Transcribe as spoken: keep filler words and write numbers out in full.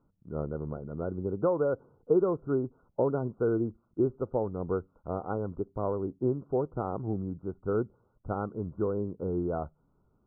No, never mind. I'm not even going to go there. eight oh three, oh nine three oh is the phone number. Uh, I am Dick Powerly in for Tom, whom you just heard. Tom enjoying a uh,